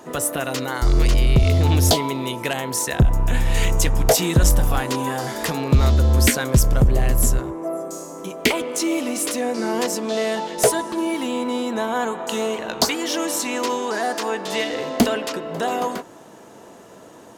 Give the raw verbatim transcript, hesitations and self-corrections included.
по сторонам, и мы с ними не играемся. Те пути расставания, кому надо, пусть сами справляются. И эти листья на земле, сотни линий на руке, я вижу силуэт в воде, только до утра.